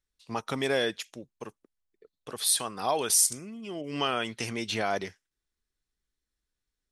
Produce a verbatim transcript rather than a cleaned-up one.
Uma câmera, tipo, pro- profissional, assim, ou uma intermediária?